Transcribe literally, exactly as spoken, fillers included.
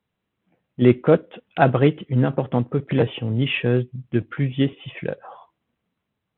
Les côtes abritent une importante population nicheuse de pluvier siffleur.